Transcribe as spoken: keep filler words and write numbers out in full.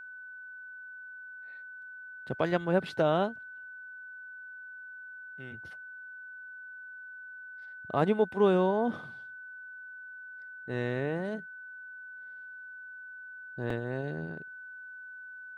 자, 빨리 한번 해봅시다. 음. 아니, 못 불어요. 네. 네.